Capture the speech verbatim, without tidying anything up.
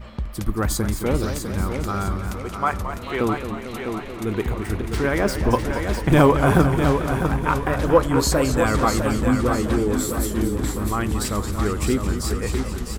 to progress any further. You know, um, which might feel like a little bit contradictory, I guess. But you know, um, you know um, what you were saying there about you know you write yours to remind yourself of your achievements.